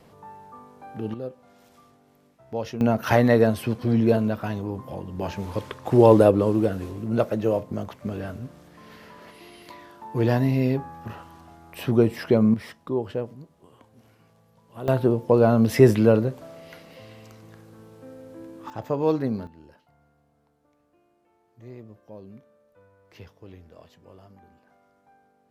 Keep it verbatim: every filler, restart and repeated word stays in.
Dedilar, boshimdan qaynagan suv quyilganda qangi bo'lib qoldi. Boshimga katta kuvalda bilan urgandek bo'ldi. Bunaqa javobni men kutmagandim. O'ylanib, suvga tushgan mushukka o'xshab g'alati bo'lib qolganimni sezdilarda. Xafa bo'ldingmi dedilar. Ne bo'lib qoldim? Ke qo'lingni ochib olam dedilar.